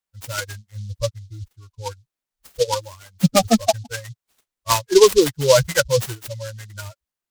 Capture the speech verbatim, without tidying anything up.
inside in, in the fucking booth to record four lines of the fucking thing. Um, it was really cool. I think I posted it somewhere, maybe not.